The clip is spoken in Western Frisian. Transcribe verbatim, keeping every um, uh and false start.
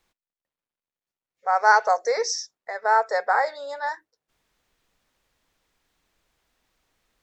Mar wa't dat is en wa't dêrby wiene?